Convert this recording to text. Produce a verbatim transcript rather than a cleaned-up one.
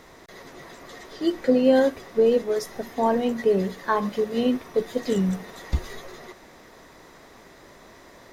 He cleared waivers the following day and remained with the team.